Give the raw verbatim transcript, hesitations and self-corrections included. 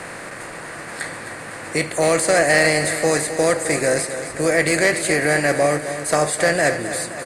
It also arranged for sport figures to educate children about substance abuse.